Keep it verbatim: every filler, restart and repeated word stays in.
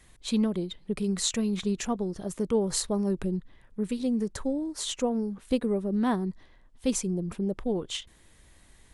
She nodded, looking strangely troubled as the door swung open, revealing the tall, strong figure of a man facing them from the porch.